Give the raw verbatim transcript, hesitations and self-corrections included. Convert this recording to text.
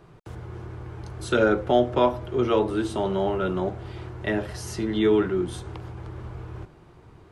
Ce pont porte aujourd'hui son nom, le nom Hercílio Luz.